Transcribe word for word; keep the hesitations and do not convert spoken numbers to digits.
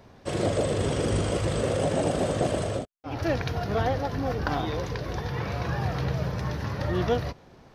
Itu, merayak lah kemarin. Iya.